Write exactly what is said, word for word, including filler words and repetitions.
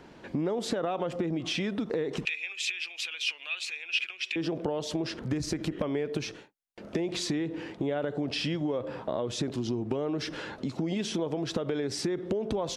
Não será mais permitido é, que terrenos sejam selecionados, terrenos que não estejam próximos desses equipamentos. Tem que ser em área contígua aos centros urbanos e com isso nós vamos estabelecer pontuações